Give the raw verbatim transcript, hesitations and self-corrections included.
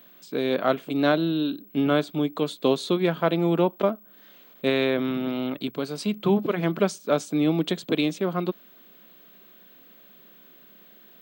Eh, al final no es muy costoso viajar en Europa. Em, y pues así, tú, por ejemplo, has, has tenido mucha experiencia viajando.